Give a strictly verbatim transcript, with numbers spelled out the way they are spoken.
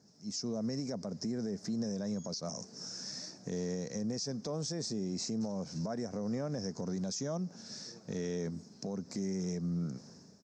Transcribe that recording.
y Sudamérica a partir de fines del año pasado. Eh, en ese entonces eh, hicimos varias reuniones de coordinación eh, porque